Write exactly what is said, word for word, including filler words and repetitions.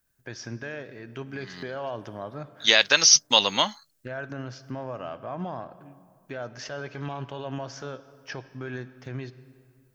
Besinde e, dubleks bir ev aldım abi. Yerden ısıtmalı mı? Yerden ısıtma var abi ama ya dışarıdaki mantolaması çok böyle temiz